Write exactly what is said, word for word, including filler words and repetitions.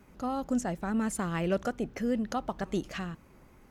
ก็คุณสายฟ้ามาสายรถก็ติดขึ้นก็ปกติค่ะ